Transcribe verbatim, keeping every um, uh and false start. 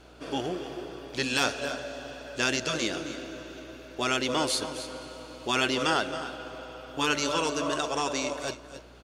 لله لا لدنيا ولا لمنصب ولا لمال ولا لغرض من أغراض